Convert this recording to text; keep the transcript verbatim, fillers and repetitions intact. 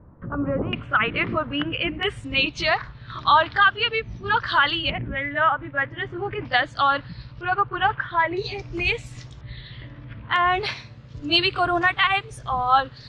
I'm really excited for being in this nature. और काफ़ी अभी पूरा खाली है. वेल अभी बज रहे सुबह के दस और पूरा का पूरा खाली है place. And may be corona times और